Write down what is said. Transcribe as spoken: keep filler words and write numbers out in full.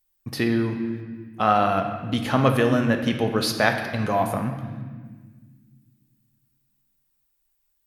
to uh, become a villain that people respect in Gotham.